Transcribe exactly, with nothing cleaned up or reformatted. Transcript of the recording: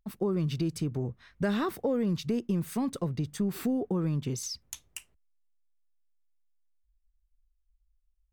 half orange dey table. The half orange dey in front of the two full oranges.